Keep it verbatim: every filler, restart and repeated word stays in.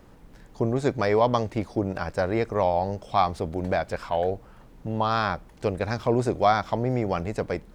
คุณรู้สึกไหมว่าบางทีคุณอาจจะเรียกร้องความสมบูรณ์แบบจากเขามากจนกระทั่งเขารู้สึกว่าเขาไม่มีวันที่จะไป